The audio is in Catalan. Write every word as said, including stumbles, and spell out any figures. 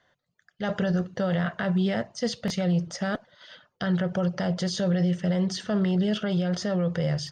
La productora aviat s'especialitzà en reportatges sobre diferents famílies reials europees.